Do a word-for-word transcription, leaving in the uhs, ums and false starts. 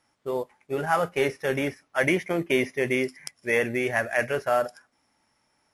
So you will have a case studies, additional case studies where we have addressed our